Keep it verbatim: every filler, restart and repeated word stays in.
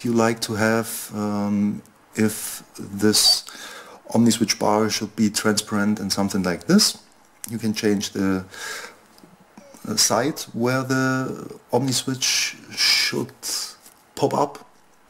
you like to have um, if this OmniSwitch bar should be transparent and something like this. You can change the side where the OmniSwitch should pop up.